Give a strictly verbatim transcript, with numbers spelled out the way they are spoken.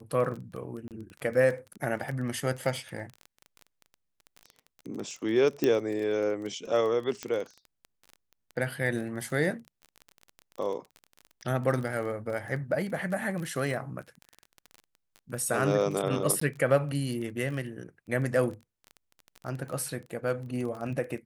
والطرب والكباب، انا بحب المشويات فشخ يعني. مشويات يعني آه، مش قوي بالفراخ. فراخ المشويه. اه. انا برضو بحب بحب اي بحب اي حاجه مشويه عامه. بس عندك انا مثلا انا قصر الكبابجي بيعمل جامد قوي. عندك قصر الكبابجي وعندك